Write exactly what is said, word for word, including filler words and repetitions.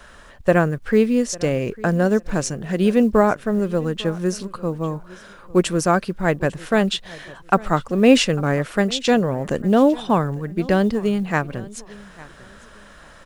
that on the previous day another peasant had even brought from the village of Vyslkovo, which was occupied by the French, a proclamation by a French general that no harm would be done to the inhabitants.